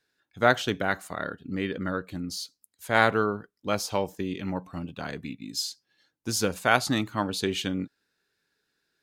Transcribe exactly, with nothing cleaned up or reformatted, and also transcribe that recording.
have actually backfired and made Americans fatter, less healthy, and more prone to diabetes. This is a fascinating conversation.